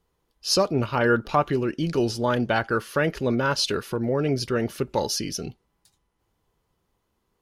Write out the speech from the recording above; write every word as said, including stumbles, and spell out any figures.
Sutton hired popular Eagles linebacker Frank LeMaster for mornings during football season.